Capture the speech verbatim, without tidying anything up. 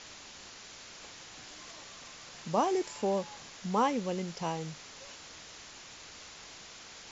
Ballad for My Valentine.